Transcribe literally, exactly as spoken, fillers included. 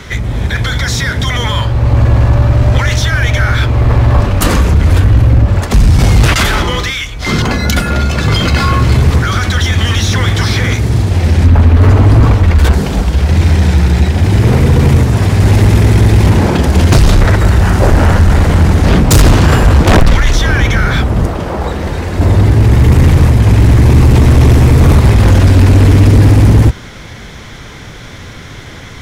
Elle peut casser à tout moment. On les tient, les gars. Il a rebondi. Leur atelier de munitions est touché. On les tient, les gars.